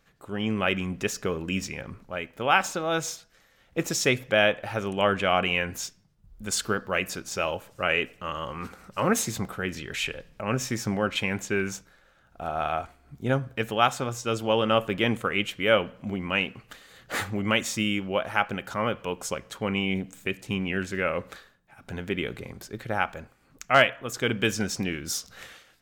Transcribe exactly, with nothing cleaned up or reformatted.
green lighting Disco Elysium. Like, The Last of Us, it's a safe bet. It has a large audience. The script writes itself, right? Um, I want to see some crazier shit. I want to see some more chances. Uh, you know, if The Last of Us does well enough again for H B O, we might we might see what happened to comic books like twenty, fifteen years ago happen to video games. It could happen. All right, let's go to business news.